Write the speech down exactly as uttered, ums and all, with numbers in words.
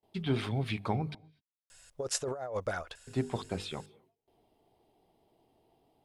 Ci-devant, vicomte. What's the row about? Déportation.